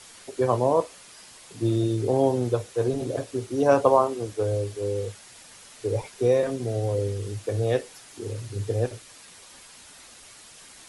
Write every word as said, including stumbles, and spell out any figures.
فيها نار، بيقوموا مدخّلين الأكل فيها طبعًا ب ب بإحكام وإمكانيات بإمكانيات